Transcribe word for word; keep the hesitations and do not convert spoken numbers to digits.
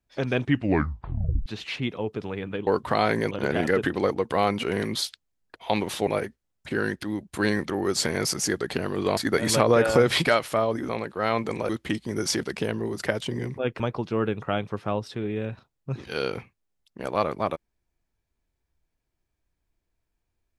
And then people like just cheat openly and they Or crying, and let it then you got happen. people like LeBron James on the floor, like peering through, peering through his hands to see if the camera's on. See that you And saw like that uh clip? He got fouled. He was on the ground and like was peeking to see if the camera was catching him. like Michael Jordan crying for fouls too, yeah. Yeah, yeah, a lot of, lot of